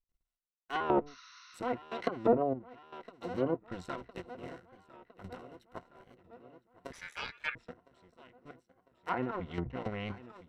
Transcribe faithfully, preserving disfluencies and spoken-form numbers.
Um, so I think a little, a little presumptive here. This is like, I know you, Jolene.